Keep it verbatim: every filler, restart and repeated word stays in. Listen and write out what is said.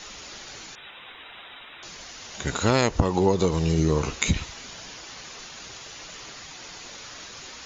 Какая погода в Нью-Йорке?